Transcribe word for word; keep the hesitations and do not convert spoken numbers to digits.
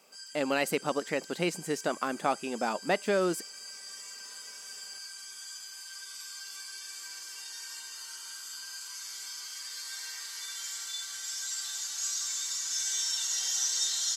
And when I say public transportation system, I'm talking about metros.